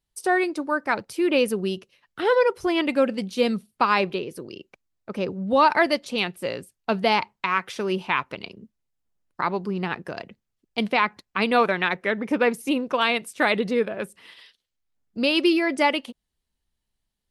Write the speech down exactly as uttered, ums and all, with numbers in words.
starting to work out two days a week. I'm going to plan to go to the gym five days a week. Okay, what are the chances of that actually happening? Probably not good. In fact, I know they're not good because I've seen clients try to do this. Maybe you're dedicated